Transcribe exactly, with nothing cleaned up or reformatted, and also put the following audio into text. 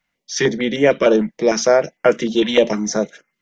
Serviría para emplazar artillería avanzada.